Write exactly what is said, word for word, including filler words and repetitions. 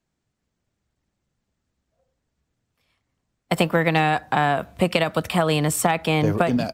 I think we're going to uh, pick it up with Kelly in a second. But that,